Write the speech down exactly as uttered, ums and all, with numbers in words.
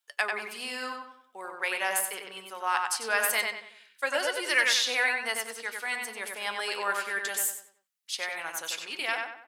a review or rate us. It means a lot to us. And for those of you that are sharing this with your friends and your family, or if you're just sharing it on social media,